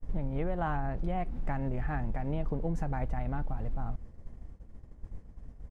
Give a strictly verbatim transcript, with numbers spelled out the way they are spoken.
อย่างนี้เวลาแยกกันหรือห่างกันเนี่ยคุณอุ้มสบายใจมากกว่าหรือเปล่า